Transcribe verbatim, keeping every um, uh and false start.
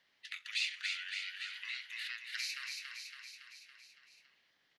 C'est pas possible.